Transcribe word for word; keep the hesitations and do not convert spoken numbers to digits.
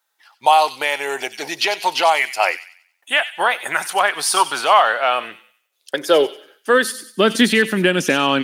mild-mannered, the, the gentle giant type. Yeah, right, and that's why it was so bizarre. Um, and so, first, let's just hear from Dennis Allen.